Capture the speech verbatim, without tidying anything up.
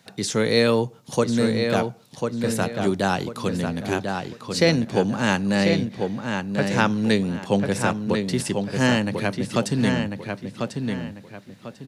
อิสราเอลคนหนึ่งกับกษัตริย์ยูดาห์อีกคนหนึ่งนะครับเช่นผมอ่านในพระธรรมหนึ่งพงศ์กษัตริย์บทที่สิบห้านะครับในข้อที่หนึ่งนะครับในข้อที่หนึ่ง